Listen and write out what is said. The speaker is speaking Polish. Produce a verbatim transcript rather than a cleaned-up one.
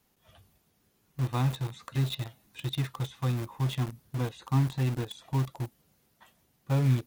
Walczał skrycie, przeciwko swoim chuciom, bez końca i bez skutku, pełni